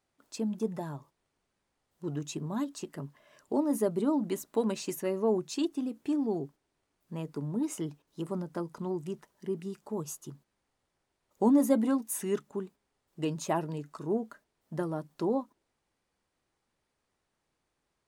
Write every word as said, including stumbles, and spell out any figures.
чем Дедал. Будучи мальчиком, он изобрел без помощи своего учителя пилу. На эту мысль его натолкнул вид рыбьей кости. Он изобрел циркуль, гончарный круг, долото.